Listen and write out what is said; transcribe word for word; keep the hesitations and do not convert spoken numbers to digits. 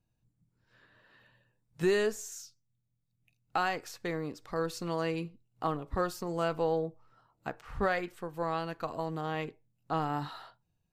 This I experienced personally, on a personal level. I prayed for Veronica all night. Uh,